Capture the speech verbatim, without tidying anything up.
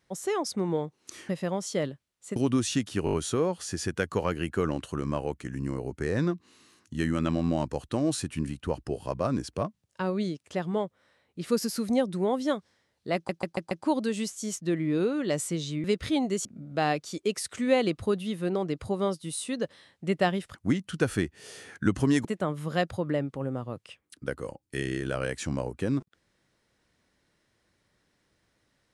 On sait en ce moment, préférentiel. Le gros dossier qui ressort, c'est cet accord agricole entre le Maroc et l'Union européenne. Il y a eu un amendement important, c'est une victoire pour Rabat, n'est-ce pas? Ah oui, clairement. Il faut se souvenir d'où on vient. La, la Cour de justice de l'U E, la C J U, avait pris une décision bah, qui excluait les produits venant des provinces du Sud des tarifs. Oui, tout à fait. Le premier... C'était un vrai problème pour le Maroc. D'accord. Et la réaction marocaine?